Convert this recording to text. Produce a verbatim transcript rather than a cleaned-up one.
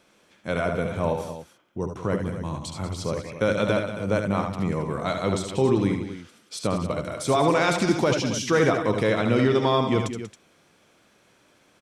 at Advent Health were pregnant moms. I was like, uh, that that knocked me over. I, I was totally stunned by that. So I want to ask you the question straight up, okay? I know you're the mom. You have to